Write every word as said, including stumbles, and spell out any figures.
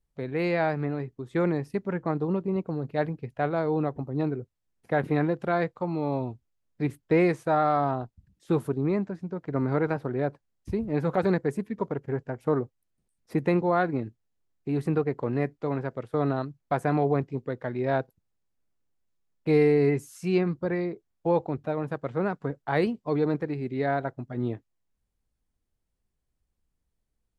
peleas, menos discusiones, sí, porque cuando uno tiene como que alguien que está al lado de uno acompañándolo, que al final le trae como tristeza, sufrimiento, siento que lo mejor es la soledad, sí, en esos casos en específico prefiero estar solo. Si tengo a alguien y yo siento que conecto con esa persona, pasamos buen tiempo de calidad, que siempre puedo contar con esa persona, pues ahí obviamente elegiría la compañía.